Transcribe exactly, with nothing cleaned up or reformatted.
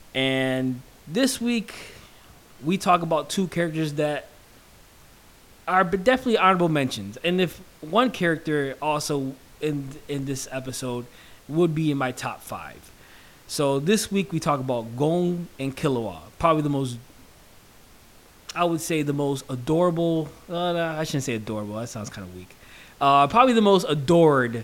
And this week, we talk about two characters that are definitely honorable mentions. And if one character also in in this episode would be in my top five. So this week we talk about Gon and Killua. Probably the most, I would say the most adorable, uh, I shouldn't say adorable, that sounds kind of weak. Uh, probably the most adored